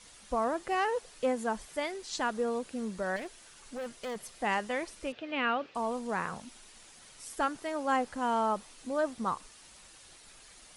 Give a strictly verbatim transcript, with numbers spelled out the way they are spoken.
Borogoth is a thin, shabby-looking bird with its feathers sticking out all around, something like a live moth.